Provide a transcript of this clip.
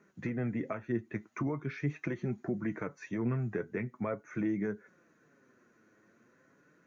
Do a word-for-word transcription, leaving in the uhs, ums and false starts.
dienen die architekturgeschichtlichen Publikationen der Denkmalpflege